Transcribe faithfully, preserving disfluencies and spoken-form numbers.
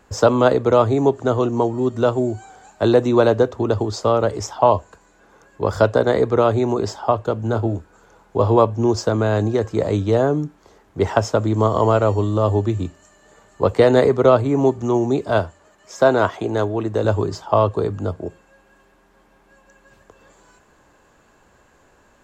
سمى إبراهيم ابنه المولود له الذي ولدته له سارة إسحاق، وختن إبراهيم إسحاق ابنه وهو ابن ثمانية أيام بحسب ما أمره الله به. وكان إبراهيم ابن مئة سنة حين ولد له إسحاق ابنه.